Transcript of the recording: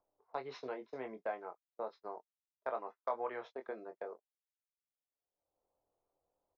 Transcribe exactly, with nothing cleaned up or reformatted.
詐欺師の一味みたいな人たちのキャラの深掘りをしていくんだけど、